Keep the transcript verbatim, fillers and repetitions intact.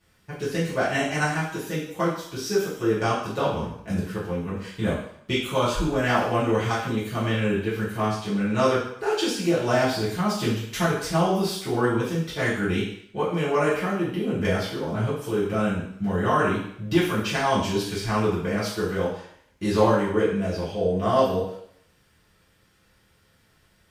I have to think about, and, and I have to think quite specifically about the doubling and the tripling, you know, because who went out one door, how can you come in in a different costume and another, not just to get laughs at the costume, to try to tell the story with integrity. What, I mean, what I tried to do in Baskerville, and I hopefully have done in Moriarty, different challenges, because Hound of the Baskerville is already written as a whole novel.